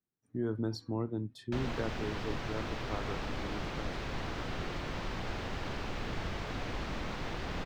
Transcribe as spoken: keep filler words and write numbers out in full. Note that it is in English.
You have missed more than two decades of rapid progress in human spaceflight.